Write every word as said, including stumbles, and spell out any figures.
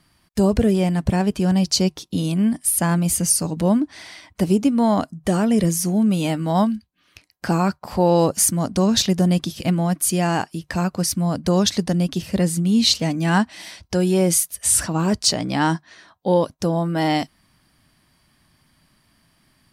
Dobro je napraviti onaj check-in sami sa sobom, da vidimo da li razumijemo kako smo došli do nekih emocija i kako smo došli do nekih razmišljanja, to jest shvaćanja o tome